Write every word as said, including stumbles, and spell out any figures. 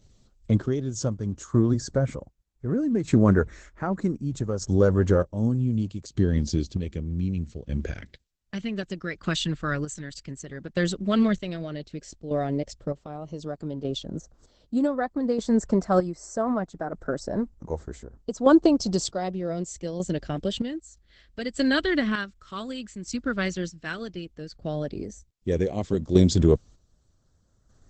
and created something truly special. It really makes you wonder, how can each of us leverage our own unique experiences to make a meaningful impact? I think that's a great question for our listeners to consider, but there's one more thing I wanted to explore on Nick's profile, his recommendations. You know, recommendations can tell you so much about a person. Oh, for sure. It's one thing to describe your own skills and accomplishments, but it's another to have colleagues and supervisors validate those qualities. Yeah, they offer a glimpse into a